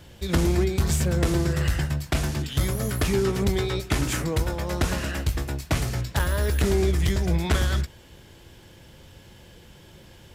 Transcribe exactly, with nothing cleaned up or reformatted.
Reason you give me control. I gave you my